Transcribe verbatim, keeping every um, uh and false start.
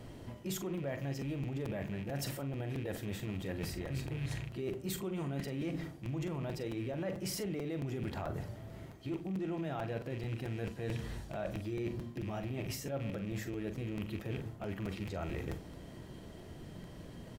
इसको नहीं बैठना चाहिए, मुझे बैठना है। That's a fundamental definition of jealousy actually, कि इसको नहीं होना चाहिए, मुझे होना चाहिए, या अल्लाह इससे ले ले मुझे बिठा दे। ये उन दिलों में आ जाता है जिनके अंदर फिर आ, ये बीमारियाँ इस तरह बननी शुरू हो जाती हैं जो उनकी फिर अल्टीमेटली जान ले ले।